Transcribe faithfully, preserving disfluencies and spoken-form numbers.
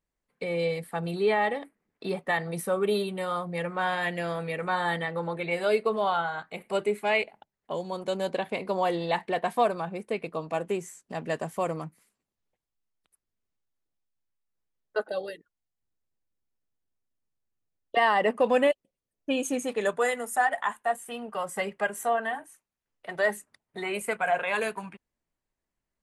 eh, familiar y están mis sobrinos, mi hermano, mi hermana, como que le doy como a Spotify a un montón de otras gente, como en las plataformas, ¿viste? Que compartís la plataforma. Eso está bueno. Claro, es como un... Sí, sí, sí, que lo pueden usar hasta cinco o seis personas. Entonces le hice para regalo de cumpleaños